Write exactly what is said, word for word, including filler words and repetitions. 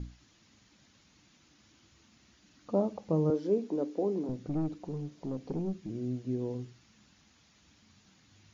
как положить напольную плитку смотреть видео